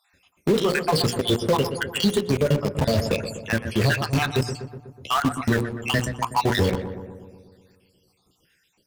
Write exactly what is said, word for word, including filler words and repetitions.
This was also the result of strategic development process and we have to have this on your next quarter.